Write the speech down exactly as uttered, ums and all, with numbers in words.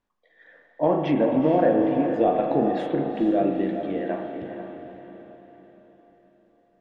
Oggi la dimora è utilizzata come struttura alberghiera.